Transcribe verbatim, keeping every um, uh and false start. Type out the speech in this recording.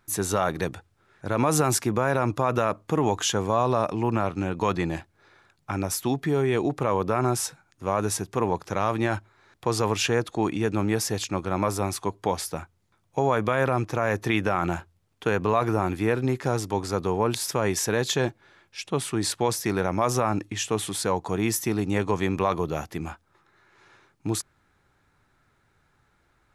Zagreb. Ramazanski Bajram pada prvog ševala lunarne godine, a nastupio je upravo danas, dvadeset prvog travnja, po završetku jednomjesečnog ramazanskog posta. Ovaj Bajram traje tri dana. To je blagdan vjernika zbog zadovoljstva i sreće što su ispostili Ramazan i što su se okoristili njegovim blagodatima. Mus